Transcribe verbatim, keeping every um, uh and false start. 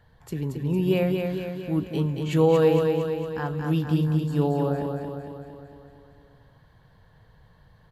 in the new year would enjoy um, reading your